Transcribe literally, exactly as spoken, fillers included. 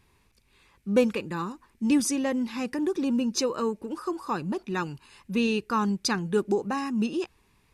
Bên cạnh đó, New Zealand hay các nước Liên minh châu Âu cũng không khỏi mất lòng vì còn chẳng được bộ ba Mỹ